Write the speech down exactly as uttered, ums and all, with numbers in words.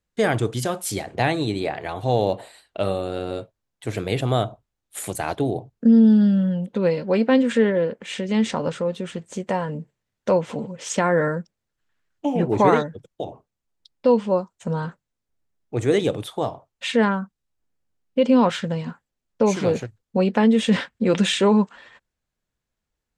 这样就比较简单一点，然后呃，就是没什么复杂度。嗯，对，我一般就是时间少的时候，就是鸡蛋、豆腐、虾仁儿、哎，鱼我觉得也块儿、不错，豆腐怎么？我觉得也不错。是啊，也挺好吃的呀。豆腐是的，是的。我一般就是有的时候